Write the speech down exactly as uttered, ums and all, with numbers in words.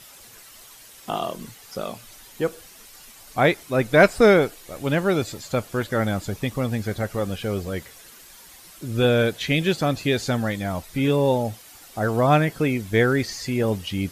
Um, so, yep. I like that's the whenever this stuff first got announced, I think one of the things I talked about on the show is like the changes on T S M right now feel ironically very C L G